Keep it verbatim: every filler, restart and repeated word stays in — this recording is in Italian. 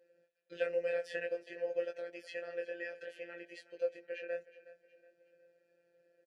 La numerazione continuò con la tradizionale delle altre finali disputate in precedenza.